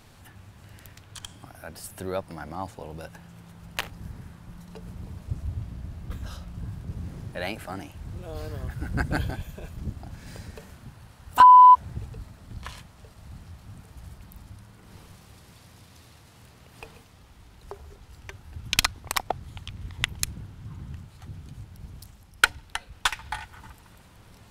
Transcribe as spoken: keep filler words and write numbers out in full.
I just threw up in my mouth a little bit. It ain't funny. No, I know.